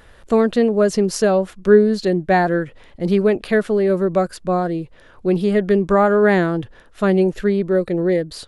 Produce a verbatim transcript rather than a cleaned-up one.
Thornton was himself bruised and battered, and he went carefully over Buck's body. When he had been brought around, finding three broken ribs.